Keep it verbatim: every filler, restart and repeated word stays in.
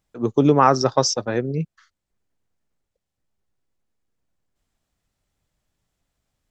بكل معزة خاصة، فاهمني؟